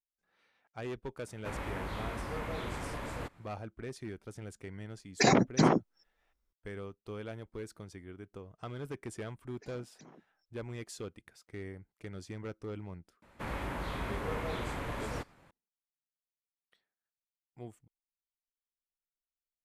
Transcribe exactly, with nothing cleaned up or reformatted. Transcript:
Hay épocas en las que hay más, baja el precio y otras en las que hay menos y sube el precio. Pero todo el año puedes conseguir de todo, a menos de que sean frutas ya muy exóticas, que, que no siembra todo el mundo. Uf,